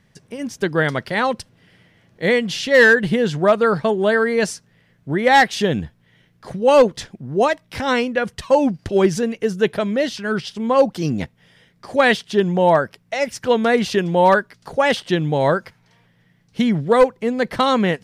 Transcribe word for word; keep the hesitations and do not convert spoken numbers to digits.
Instagram account and shared his rather hilarious reaction. Quote, "What kind of toad poison is the commissioner smoking? Question mark, exclamation mark, question mark." He wrote in the comments,